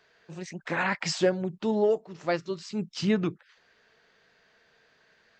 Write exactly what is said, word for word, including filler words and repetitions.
Eu falei assim, caraca, isso é muito louco, faz todo sentido.